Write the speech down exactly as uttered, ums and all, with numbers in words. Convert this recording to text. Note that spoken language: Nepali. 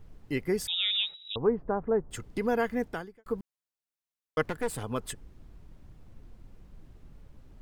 एकै सबै स्टाफलाई छुट्टीमा राख्ने तालिकाको पटक्कै सहमत छु।